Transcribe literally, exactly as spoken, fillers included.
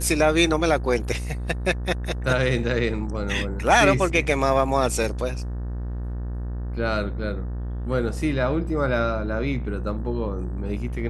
Si la vi, no me la cuente. Está bien, está bien. Bueno, bueno. Claro, Sí, porque sí. ¿qué más vamos a hacer, pues? Claro, claro. Bueno, sí, la última la, la vi, pero tampoco me dijiste que